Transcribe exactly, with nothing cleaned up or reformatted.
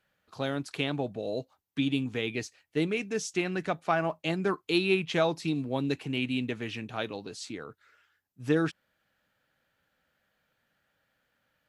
Clarence Campbell Bowl, beating Vegas. They made the Stanley Cup final, and their A H L team won the Canadian division title this year. They're